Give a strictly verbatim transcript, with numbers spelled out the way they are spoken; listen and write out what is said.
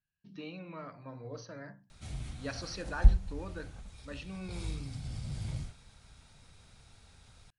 tem uma, uma moça, né? E a sociedade toda, imagina um...